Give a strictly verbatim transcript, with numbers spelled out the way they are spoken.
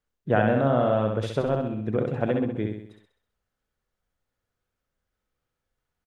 يعني انا بشتغل دلوقتي حاليا من البيت.